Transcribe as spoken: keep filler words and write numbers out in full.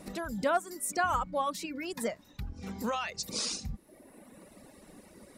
laughter doesn't stop while she reads it. Right.